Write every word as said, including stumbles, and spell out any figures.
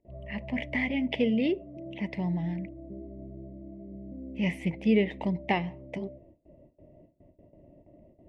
a portare anche lì la tua mano e a sentire il contatto